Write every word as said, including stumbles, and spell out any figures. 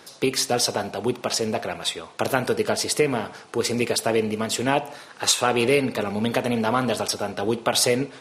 pics del setanta-vuit per cent de cremació. Per tant, tot i que el sistema poguéssim dir que està ben dimensionat, es fa evident que en el moment que tenim demandes del setanta-vuit per cent